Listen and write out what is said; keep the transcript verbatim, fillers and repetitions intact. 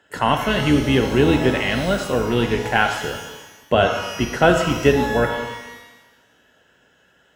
confident he would be a really good analyst or a really good caster. But because he didn't work